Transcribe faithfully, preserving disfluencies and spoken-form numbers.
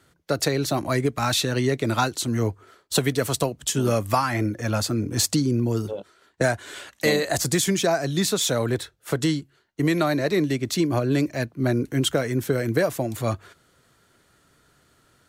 der tales om, og ikke bare sharia generelt, som jo, så vidt jeg forstår, betyder vejen, eller sådan stien mod... Ja. Ja. Øh, altså, det synes jeg er lige så sørgeligt, fordi i mine øjne er det en legitim holdning, at man ønsker at indføre enhver form for